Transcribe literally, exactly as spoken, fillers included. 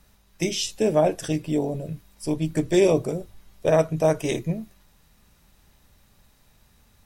Dichte Waldregionen sowie Gebirge werden dagegen